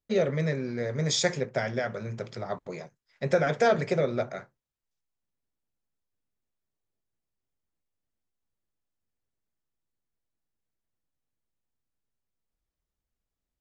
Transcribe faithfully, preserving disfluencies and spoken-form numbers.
غير من ال... من الشكل بتاع اللعبه اللي انت بتلعبه يعني. انت لعبتها قبل كده ولا لا؟